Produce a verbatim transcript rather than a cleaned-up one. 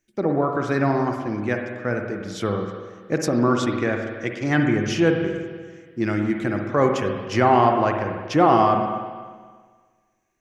Hospital workers, they don't often get the credit they deserve. It's a mercy gift. It can be, it should be. You know, you can approach a job like a job